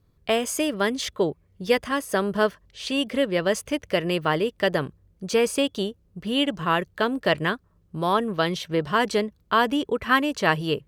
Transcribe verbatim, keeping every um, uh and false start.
ऐसे वंश को यथासंभव शीघ्र व्यवस्थित करने वाले कदम, जैसे कि भीड़ भाड़ कम करना, मौन वंश विभाजन आदि उठाने चाहिए।